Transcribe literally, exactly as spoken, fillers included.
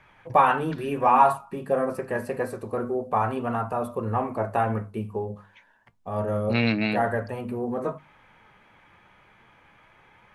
पानी भी वाष्पीकरण से कैसे कैसे तो करके वो पानी बनाता है, उसको नम करता है मिट्टी को। और अ, हम्म हम्म। क्या कहते हैं कि वो मतलब